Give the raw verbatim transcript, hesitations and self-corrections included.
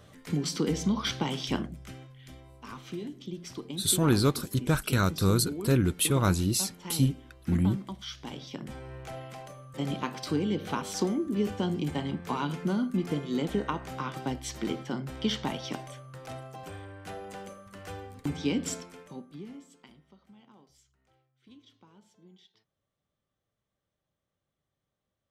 musst du es noch speichern. Ce sont les autres hyperkératoses, tels le psoriasis, qui, lui, Deine aktuelle Fassung wird dann in deinem Ordner mit den Level-Up-Arbeitsblättern gespeichert. Und jetzt probier es einfach mal aus. Viel Spaß wünscht